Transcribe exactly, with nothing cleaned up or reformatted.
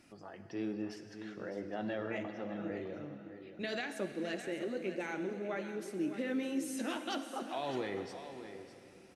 I was like, dude, this is crazy. I never heard myself on the radio. No, that's a blessing. And look at God moving while you asleep. Hear me? So always, always.